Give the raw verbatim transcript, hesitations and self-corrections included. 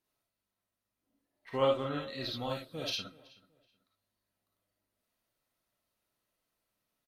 Traveling is my passion.